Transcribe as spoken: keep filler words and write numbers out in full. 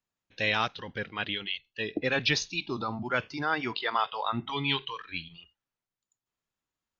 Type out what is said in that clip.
Il teatro per marionette era gestito da un burattinaio chiamato Antonio Torrini.